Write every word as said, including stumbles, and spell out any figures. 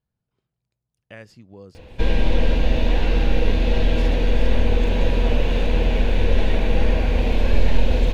as he was.